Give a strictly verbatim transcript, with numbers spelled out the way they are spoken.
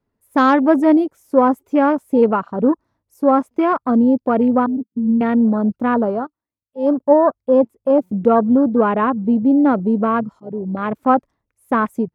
सार्वजनिक स्वास्थ्य सेवाहरू स्वास्थ्य अनि परिवार कल्याण मन्त्रालय एमओएचएफडब्ल्यूद्वारा विभिन्न विभागहरू मार्फत शासित